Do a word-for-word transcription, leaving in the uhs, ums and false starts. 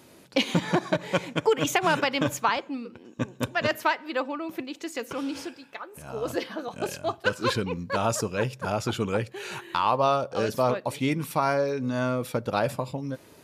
Gut, ich sag mal, bei dem zweiten, bei der zweiten Wiederholung finde ich das jetzt noch nicht so die ganz ja, große Herausforderung. Ja, ja. Das ist schon, da hast du recht, da hast du schon recht. Aber, Aber äh, es war auf jeden Fall eine Verdreifachung.